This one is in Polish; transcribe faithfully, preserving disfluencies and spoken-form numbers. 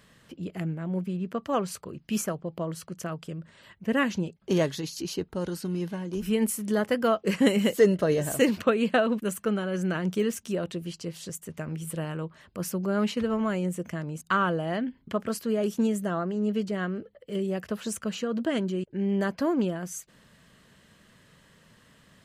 i Emma mówili po polsku i pisał po polsku całkiem wyraźnie. Jak żeście się porozumiewali? Więc dlatego syn pojechał. Syn pojechał, doskonale zna angielski. Oczywiście wszyscy tam w Izraelu posługują się dwoma językami, ale po prostu ja ich nie znałam i nie wiedziałam, jak to wszystko się odbędzie. Natomiast